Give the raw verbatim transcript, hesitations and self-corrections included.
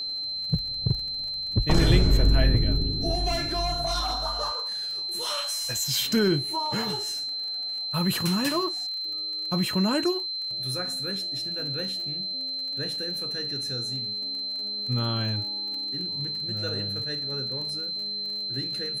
Ich nehme den linken Verteidiger. Oh mein Gott, was? Es ist still. Was? Habe ich Ronaldo? Habe ich Ronaldo? Du sagst recht, ich nehme deinen rechten. Rechter Innenverteidiger C R sieben. Nein. In, mit, mittlerer Innenverteidiger war der Bronze. Linker